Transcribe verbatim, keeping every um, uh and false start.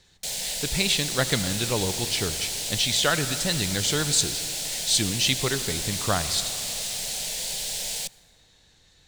The patient recommended a local church, and she started attending their services. Soon she put her faith in Christ.